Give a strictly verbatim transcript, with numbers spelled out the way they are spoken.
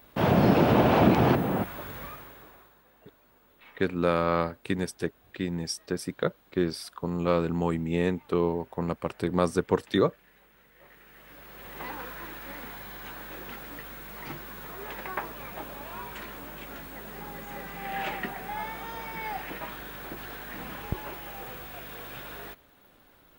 que es la kineste- kinestésica, que es con la del movimiento, con la parte más deportiva.